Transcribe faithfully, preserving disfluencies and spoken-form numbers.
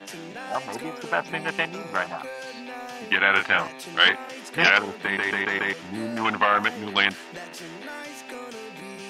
Well, maybe it's the best thing that they need right now. Get out of town, right? Get out of the state, new, new environment, new land.